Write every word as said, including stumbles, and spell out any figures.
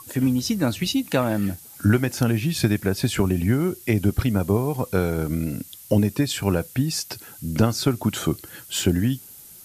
féminicide d'un suicide quand même. Le médecin légiste s'est déplacé sur les lieux et de prime abord, euh, on était sur la piste d'un seul coup de feu, celui